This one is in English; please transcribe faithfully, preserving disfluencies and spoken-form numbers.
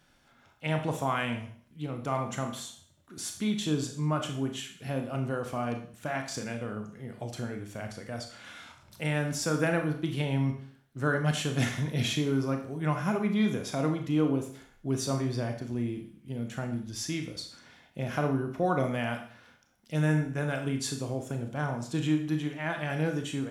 amplifying, you know, Donald Trump's speeches, much of which had unverified facts in it, or you know, alternative facts, I guess. And so then it was became very much of an issue. It was like, well, you know, how do we do this? How do we deal with, with somebody who's actively, you know, trying to deceive us? And how do we report on that? And then, then that leads to the whole thing of balance. Did you, did you, I know that you